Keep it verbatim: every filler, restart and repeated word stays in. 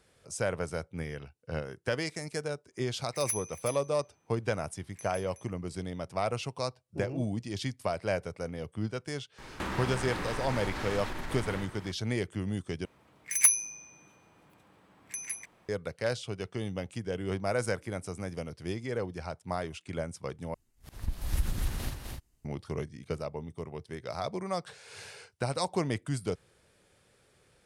szervezetnél tevékenykedett, és hát az volt a feladat, hogy denácifikálja a különböző német városokat, de uh-huh. úgy, és itt vált lehetetlenné a küldetés, hogy azért az amerikaiak közreműködése nélkül működjön. Érdekes, hogy a könyvben kiderül, hogy már ezerkilencszáznegyvenöt végére, ugye hát május kilencedike vagy nyolcadika múltkor, hogy igazából mikor volt vége a háborúnak, tehát akkor még küzdött